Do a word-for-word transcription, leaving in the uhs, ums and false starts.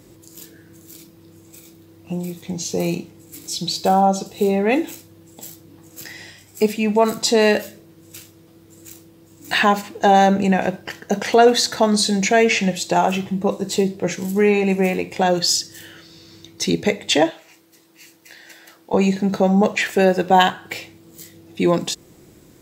And you can see some stars appearing. If you want to have, um, you know, a, a close concentration of stars, you can put the toothbrush really, really close to your picture. Or you can come much further back if you want to.